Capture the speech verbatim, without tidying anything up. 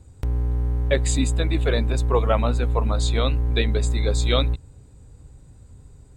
Existen diferentes programas de formación, de investigación